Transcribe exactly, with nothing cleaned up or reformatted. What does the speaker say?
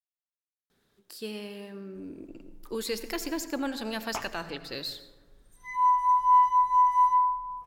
Και ουσιαστικά σιγά σιγά μένω σε μια φάση κατάθλιψης.